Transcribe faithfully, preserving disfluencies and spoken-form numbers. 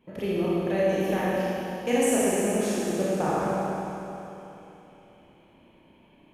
primo, re dei Franchi, era stato riconosciuto dal Papa.